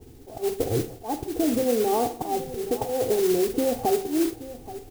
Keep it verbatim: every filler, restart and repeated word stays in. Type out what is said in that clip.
That's because they are not as capable in nature hiking.